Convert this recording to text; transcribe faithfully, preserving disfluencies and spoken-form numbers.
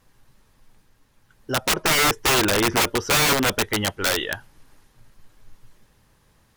La parte oeste de la isla posee una pequeña playa.